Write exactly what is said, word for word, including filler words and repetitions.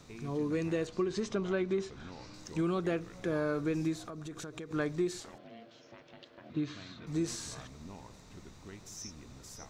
Now when there's pulley systems like this, you know that uh, when these objects are kept like this, this this to the great sea in the south.